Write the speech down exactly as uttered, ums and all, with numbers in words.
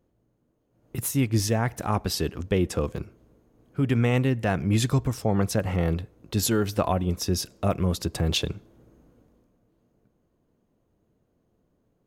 It's the exact opposite of Beethoven, who demanded that musical performance at hand deserves the audience's utmost attention.